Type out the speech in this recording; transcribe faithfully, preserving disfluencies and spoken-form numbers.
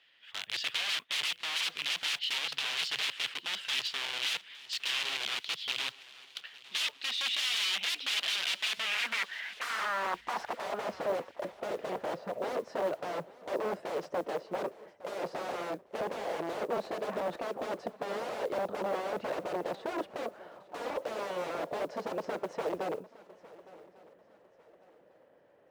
For eksempel er det bare en aktie også bare også her for at få udfaset skadede energikilder? Jo, det synes jeg er helt klart, at det er meget. Der skal bare være så, at folk kan have så råd til at udfase deres hjem. Så dem, der er meget udsatte, har måske ikke råd til bedre at ændre noget, de arbejder deres hus på, og råd til sådan at betale den.